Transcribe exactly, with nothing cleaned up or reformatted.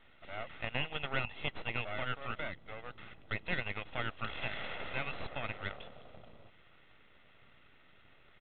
Yep. And then when the round hits, they go fire, fire for effect. Over. Right there, and they go fire for effect. That was spotting round.